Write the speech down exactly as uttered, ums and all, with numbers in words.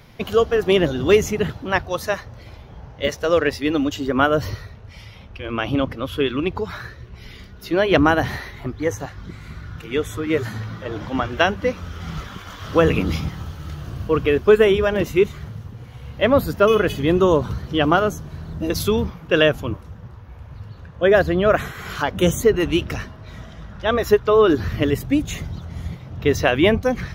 Aquí López, miren, les voy a decir una cosa. He estado recibiendo muchas llamadas, que me imagino que no soy el único. Si una llamada empieza que yo soy el, el comandante, cuélguenle, porque después de ahí van a decir: hemos estado recibiendo llamadas de su teléfono. Oiga, señora, ¿a qué se dedica? Ya me sé todo el, el speech que se avientan.